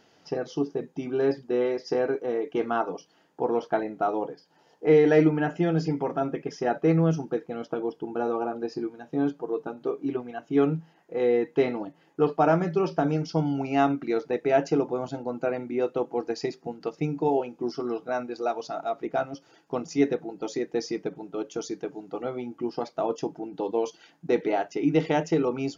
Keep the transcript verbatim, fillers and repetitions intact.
ser susceptibles de ser eh, quemados por los calentadores. Eh, la iluminación es importante que sea tenue, es un pez que no está acostumbrado a grandes iluminaciones, por lo tanto iluminación eh, tenue. Los parámetros también son muy amplios, de pH lo podemos encontrar en biotopos de seis punto cinco o incluso en los grandes lagos africanos con siete punto siete, siete punto ocho, siete punto nueve, incluso hasta ocho punto dos de pH. Y de G H lo mismo.